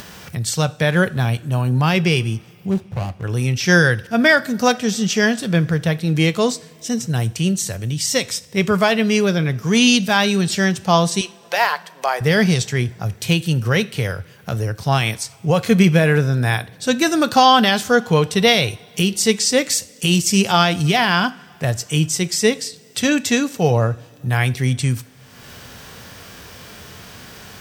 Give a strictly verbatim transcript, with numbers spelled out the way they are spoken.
and slept better at night knowing my baby was properly insured. American Collectors Insurance have been protecting vehicles since nineteen seventy-six. They provided me with an agreed value insurance policy backed by their history of taking great care of their clients. What could be better than that? So give them a call and ask for a quote today. eight six six A C I Y A. That's eight six six, two two four, nine three two four.